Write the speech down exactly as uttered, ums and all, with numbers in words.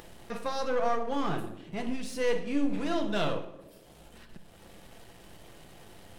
the Father are one, and who said, you will know.